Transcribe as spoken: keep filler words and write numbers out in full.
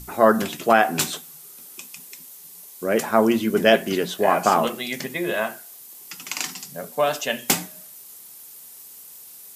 hardness platens. Right? How easy would that be to swap Absolutely, out? Absolutely, you could do that. No question.